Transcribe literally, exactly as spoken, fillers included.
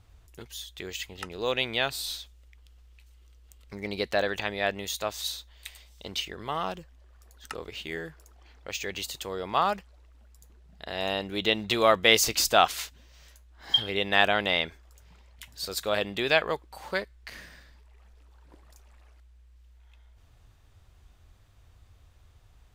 Oops. Do you wish to continue loading? Yes. You're going to get that every time you add new stuffs into your mod. Let's go over here. Rush Strategies tutorial mod. And we didn't do our basic stuff. We didn't add our name. So let's go ahead and do that real quick.